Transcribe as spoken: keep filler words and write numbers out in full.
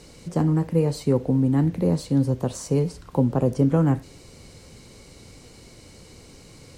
en una creació combinant creacions de tercers, com per exemple un article